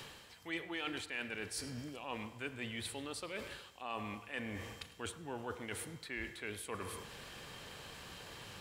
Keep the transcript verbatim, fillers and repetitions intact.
We, we understand that it's um, the, the usefulness of it, um, and we're, we're working to, to, to sort of